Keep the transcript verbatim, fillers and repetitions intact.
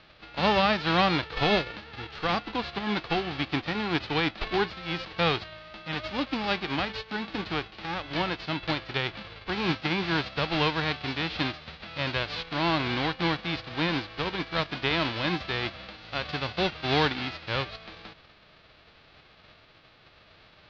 All eyes are on Nicole. The tropical storm Nicole will be continuing its way towards the east coast, and it's looking like it might strengthen to a Cat one at some point today, bringing dangerous double overhead conditions and uh, strong north-northeast winds building throughout the day on Wednesday uh, to the whole Florida east coast.